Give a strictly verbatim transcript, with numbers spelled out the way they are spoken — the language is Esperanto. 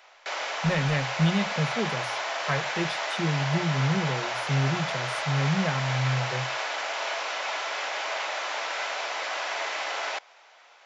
Ne, ne, mi ne konfudas, kaj eĉ tiuj du junuloj similiĝas neniamaniere.